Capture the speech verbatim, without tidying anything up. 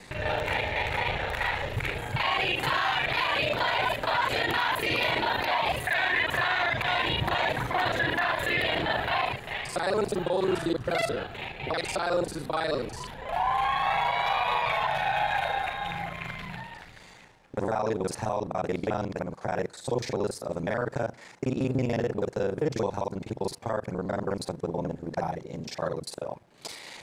Silence emboldens the oppressor. White silence is violence. The rally was held by the Young Democratic Socialists of America. The evening ended with a vigil held in People's Park in remembrance of the woman who died in Charlottesville.